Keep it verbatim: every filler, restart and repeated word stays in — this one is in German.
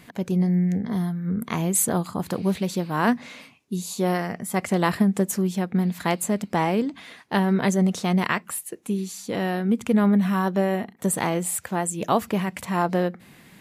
bei denen ähm, Eis auch auf der Oberfläche war. Ich äh, sagte lachend dazu, ich habe mein Freizeitbeil, ähm, also eine kleine Axt, die ich äh, mitgenommen habe, das Eis quasi aufgehackt habe,